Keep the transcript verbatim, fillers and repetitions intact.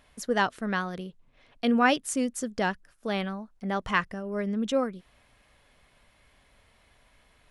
without formality, and white suits of duck, flannel, and alpaca were in the majority.